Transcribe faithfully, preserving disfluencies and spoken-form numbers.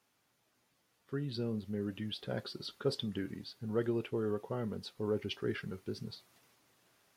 Free zones may reduce taxes, custom duties, and regulatory requirements for registration of business.